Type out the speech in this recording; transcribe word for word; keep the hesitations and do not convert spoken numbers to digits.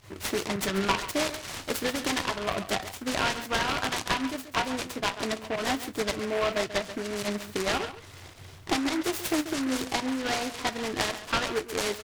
sweetened and matte it. It's really going to add a lot of depth to the eye as well, and I am just adding it to that inner corner to give it more of a bohemian feel. And then just taking the M U A Heaven and Earth palette, which is